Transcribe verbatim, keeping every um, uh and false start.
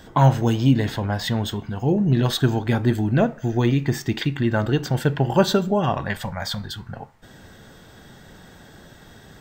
envoyer l'information aux autres neurones, mais lorsque vous regardez vos notes, vous voyez que c'est écrit que les dendrites sont faits pour recevoir l'information des autres neurones.